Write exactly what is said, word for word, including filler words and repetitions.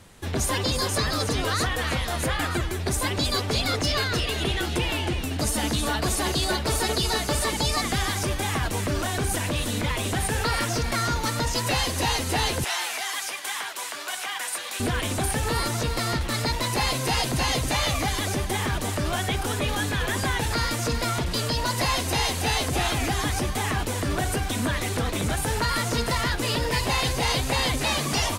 うさぎのさの字はうさぎのきの字はうさぎはうさぎはうさぎはうさぎは明日僕はうさぎになります。明日私ていていていて明日僕はカラスになります。明日あなたていていていて明日僕は猫にはならない。明日君もていていていて明日僕は月まで飛びます。明日みんなていていていて